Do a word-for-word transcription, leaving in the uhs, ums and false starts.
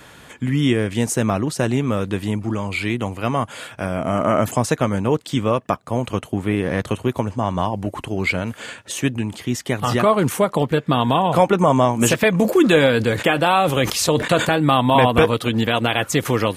Lui euh, vient de Saint-Malo, Salim euh, devient boulanger, donc vraiment euh, un, un Français comme un autre qui va par contre retrouver, être retrouvé complètement mort, beaucoup trop jeune, suite d'une crise cardiaque. Encore une fois complètement mort. Complètement mort. Mais Ça je... fait beaucoup de, de cadavres qui sont totalement morts dans pe... votre univers narratif aujourd'hui.